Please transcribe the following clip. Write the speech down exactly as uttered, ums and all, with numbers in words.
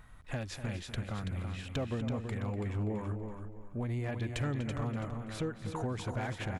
Headspace took on the stubborn look it always wore when he had determined upon a certain course of action.